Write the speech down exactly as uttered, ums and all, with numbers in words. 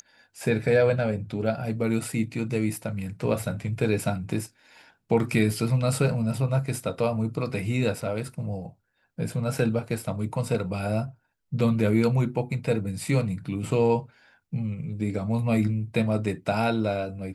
Cerca de Buenaventura hay varios sitios de avistamiento bastante interesantes porque esto es una, zo- una zona que está toda muy protegida, ¿sabes? Como es una selva que está muy conservada, donde ha habido muy poca intervención, incluso, mm, digamos, no hay temas de tala, no hay